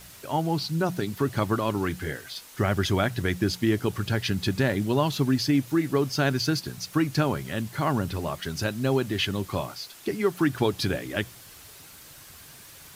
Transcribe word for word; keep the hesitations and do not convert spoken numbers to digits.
Almost nothing for covered auto repairs. Drivers who activate this vehicle protection today will also receive free roadside assistance, free towing, and car rental options at no additional cost. Get your free quote today at